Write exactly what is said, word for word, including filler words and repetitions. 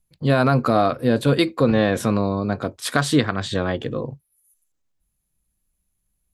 いや、なんか、いや、ちょ、一個ね、その、なんか近しい話じゃないけど、